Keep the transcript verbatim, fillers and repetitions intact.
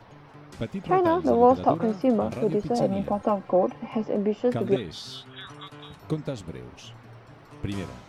China, the world's top consumer, who is an importer of gold, has ambitions to be... Quantes breus. Primera.